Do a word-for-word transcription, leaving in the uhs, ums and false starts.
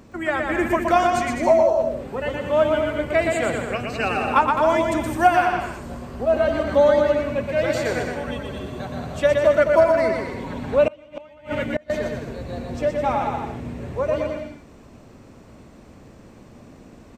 We are a beautiful country. Whoa. Where are you going on your vacation? France. I'm going to France. Where are you going on your vacation? Czech Republic. Where are you going on your vacation? Czech. Where are you?